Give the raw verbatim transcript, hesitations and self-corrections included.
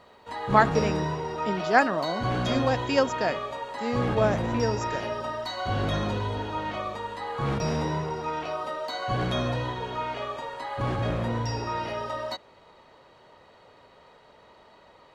marketing in general, do what feels good. Do what feels good.